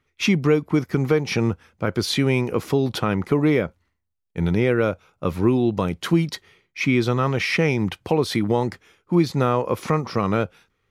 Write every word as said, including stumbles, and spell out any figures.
she broke with convention by pursuing a full-time career. In an era of rule by tweet, she is an unashamed policy wonk who is now a frontrunner